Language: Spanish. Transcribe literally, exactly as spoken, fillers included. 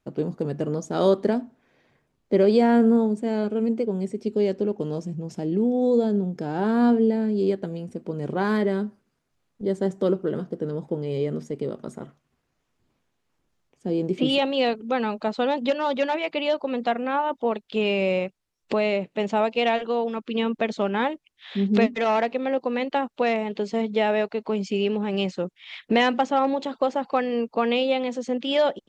la tuvimos que meternos a otra. Pero ya no, o sea, realmente con ese chico ya tú lo conoces, no saluda, nunca habla y ella también se pone rara. Ya sabes todos los problemas que tenemos con ella, ya no sé qué va a pasar. Está bien Sí, difícil. amiga, bueno, casualmente yo no, yo no había querido comentar nada porque pues pensaba que era algo, una opinión personal, Ujú. pero ahora que me lo comentas, pues entonces ya veo que coincidimos en eso. Me han pasado muchas cosas con, con ella en ese sentido